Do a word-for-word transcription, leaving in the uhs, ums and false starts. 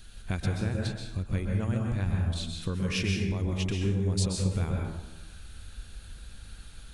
Out of that, I paid nine pounds for a machine by which to wheel myself about.